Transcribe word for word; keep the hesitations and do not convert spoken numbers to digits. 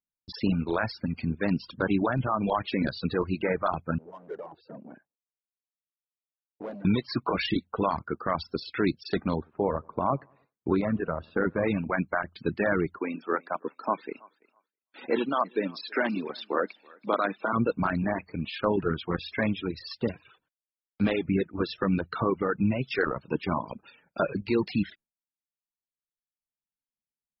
seemed less than convinced, but he went on watching us until he gave up and wandered off somewhere. When the Mitsukoshi clock across the street signaled four o'clock, we ended our survey and went back to the Dairy Queen for a cup of coffee. It had not been strenuous work, but I found that my neck and shoulders were strangely stiff. Maybe it was from the covert nature of the job, a guilty